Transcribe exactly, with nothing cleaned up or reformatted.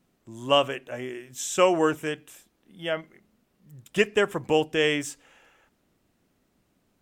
Love it. I, it's so worth it. Yeah, get there for both days.